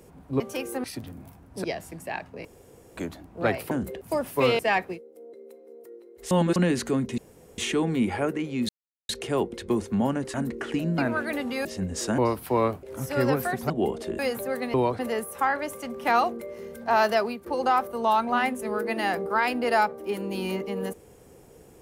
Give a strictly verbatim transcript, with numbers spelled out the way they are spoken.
It takes some oxygen. So yes, exactly. Good. Right. Like food. For fish. Exactly. So Mona is going to show me how they use kelp to both monitor and clean what we're gonna do in the sun. For, for okay, so the what's first the water? Is we're gonna do for this harvested kelp uh, that we pulled off the long lines, and we're gonna grind it up in the in the